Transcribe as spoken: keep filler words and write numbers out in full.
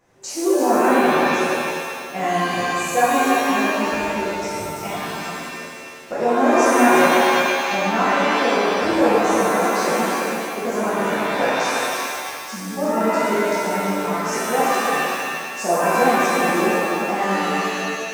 two lions and seven pigs and. But you'll notice now, I'm not going to kill this much because I want to make clicks. So what I'm going to do is I'm going to suggestion. So I don't